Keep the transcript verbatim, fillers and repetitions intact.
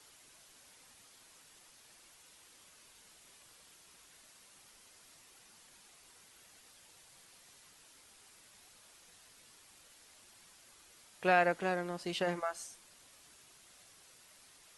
Claro, claro, no, sí, ya es más.